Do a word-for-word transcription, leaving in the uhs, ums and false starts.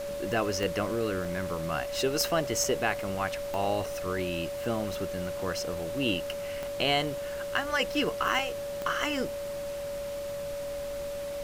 that was it. Don't really remember much. It was fun to sit back and watch all three films within the course of a week. And I'm like you. I I